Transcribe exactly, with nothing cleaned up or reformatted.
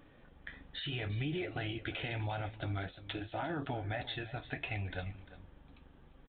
She immediately became one of the most desirable matches of the kingdom.